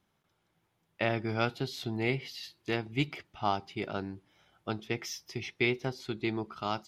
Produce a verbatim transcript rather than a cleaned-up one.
Er gehörte zunächst der Whig Party an und wechselte später zur Democratic